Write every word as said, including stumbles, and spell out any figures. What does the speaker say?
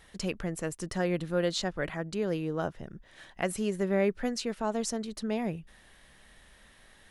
Take, princess, to tell your devoted shepherd how dearly you love him, as he is the very prince your father sent you to marry."